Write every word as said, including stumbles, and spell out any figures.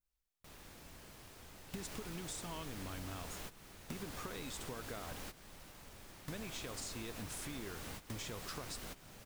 He has put a new song in my mouth, even praise to our God. Many shall see it and fear, and shall trust it.